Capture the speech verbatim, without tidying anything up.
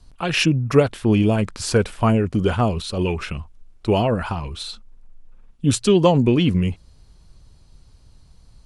I should dreadfully like to set fire to the house, Alosha. To our house. You still don't believe me?